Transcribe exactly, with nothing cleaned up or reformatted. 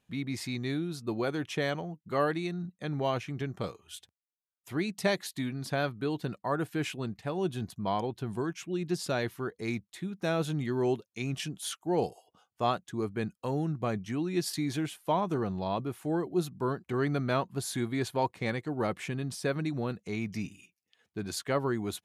B B C News, The Weather Channel, Guardian, and Washington Post. Three tech students have built an artificial intelligence model to virtually decipher a two thousand year old ancient scroll thought to have been owned by Julius Caesar's father-in-law before it was burnt during the Mount Vesuvius volcanic eruption in seventy-one A D. The discovery was